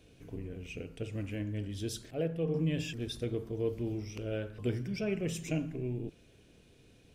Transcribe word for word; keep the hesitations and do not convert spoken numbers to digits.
Że też będziemy mieli zysk, ale to również z tego powodu, że dość duża ilość sprzętu